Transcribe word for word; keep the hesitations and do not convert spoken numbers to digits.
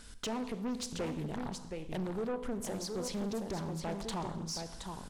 John could reach the baby now, and the little princess was handed down by the tongs.